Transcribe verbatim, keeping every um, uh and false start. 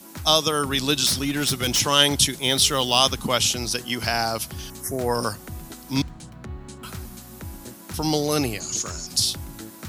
other religious leaders have been trying to answer a lot of the questions that you have for, for millennia, friends.